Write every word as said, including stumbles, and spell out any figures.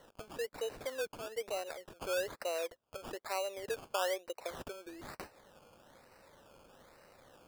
The system returned again as the Boros Guard, and Sir Palamedes followed the questing beast.